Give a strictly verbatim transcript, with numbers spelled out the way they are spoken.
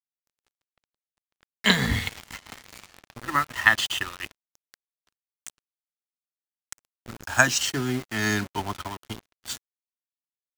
What about hatch chili? Hatch chili and bold jalapenos.